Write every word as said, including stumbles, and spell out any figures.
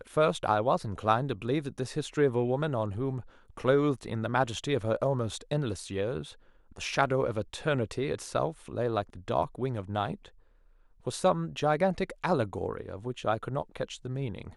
At first I was inclined to believe that this history of a woman on whom, clothed in the majesty of her almost endless years, the shadow of eternity itself lay like the dark wing of night, was some gigantic allegory of which I could not catch the meaning.